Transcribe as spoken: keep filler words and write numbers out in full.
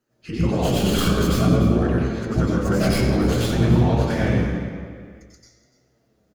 He also served on the board for the professional wrestling Hall of Fame.